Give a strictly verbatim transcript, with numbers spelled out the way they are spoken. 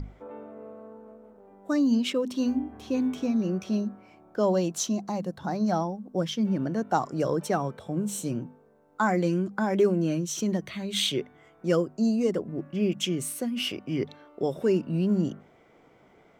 欢迎收听天天聆听，各位亲爱的团友，我是你们的导游，叫同行。二零二六年新的开始，由一月的五日至三十日，我会与你